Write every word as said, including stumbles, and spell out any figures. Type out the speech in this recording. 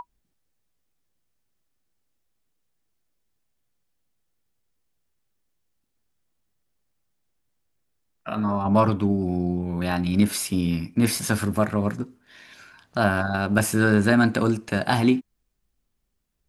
انا برضو يعني نفسي نفسي اسافر بره برضو. آه بس زي ما انت قلت اهلي